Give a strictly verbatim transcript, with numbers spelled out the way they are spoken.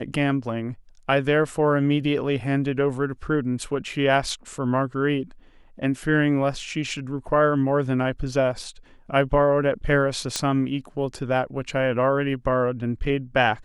at gambling. I therefore immediately handed over to Prudence what she asked for Marguerite, and fearing lest she should require more than I possessed, I borrowed at Paris a sum equal to that which I had already borrowed and paid back